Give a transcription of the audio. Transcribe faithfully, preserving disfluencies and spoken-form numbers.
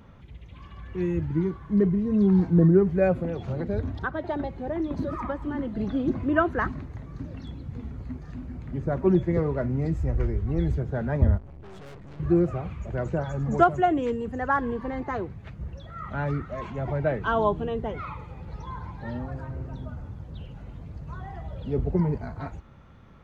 Eh, brigade, mais brigade, mais million fleurs, frère. Après, tu as mis toi, ni sur ce passement de brigade, million fleurs. Je sais qu'on lui fait un gamin, c'est un peu, ni c'est ça, n'a deux ça, ça fait un peu. Sauf là, ni ni fait pas, ni fait un taille. Ah, il y a pas de taille. Ah, ouais, fait un taille. Il y a beaucoup de